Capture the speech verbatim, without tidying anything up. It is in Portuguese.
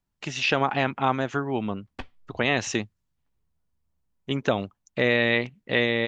que se chama I'm, I'm Every Woman. Tu conhece? Então, é, é